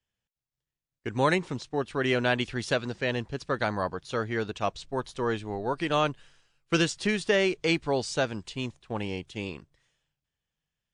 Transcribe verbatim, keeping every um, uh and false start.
Good morning from Sports Radio ninety-three point seven The Fan in Pittsburgh. I'm Robert Sir. Here are the top sports stories we're working on for this Tuesday, April seventeenth, twenty eighteen.